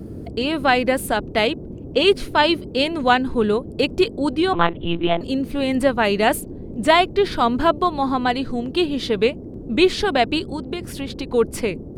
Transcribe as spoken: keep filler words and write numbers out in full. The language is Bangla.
এ virus subtype H five N one হল একটি উদীয়মান এভিয়ান ইনফ্লুয়েঞ্জা ভাইরাস, যা একটি সম্ভাব্য মহামারী হুমকি হিসেবে বিশ্বব্যাপী উদ্বেগ সৃষ্টি করছে।